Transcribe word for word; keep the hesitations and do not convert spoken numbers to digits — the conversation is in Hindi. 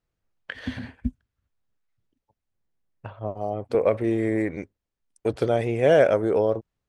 हाँ तो अभी उतना ही है अभी और।